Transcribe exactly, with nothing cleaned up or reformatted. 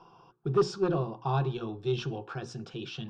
With this little audio visual presentation,